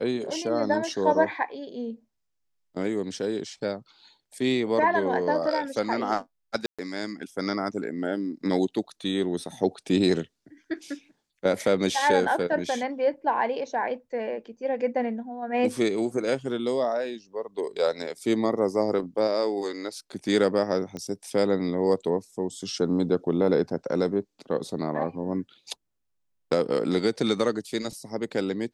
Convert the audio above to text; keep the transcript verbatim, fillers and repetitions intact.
اي تقولي اشاعة ان ده مش نمشي خبر وراه. حقيقي. ايوه مش اي اشاعة. في برضو وفعلا وقتها طلع مش الفنان حقيقي. عادل امام الفنان عادل امام موتوه كتير وصحوه كتير. ف- فمش فعلا اكتر فمش فنان بيطلع عليه اشاعات كتيرة جدا ان هو مات. وفي وفي الاخر اللي هو عايش برضو، يعني في مرة ظهرت بقى والناس كتيرة بقى حسيت فعلا اللي هو توفى، والسوشيال ميديا كلها لقيتها اتقلبت رأسا على ايوه عقبا، لغاية اللي درجة في ناس صحابي كلمت